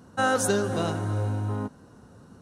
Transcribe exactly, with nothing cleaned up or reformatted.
Selva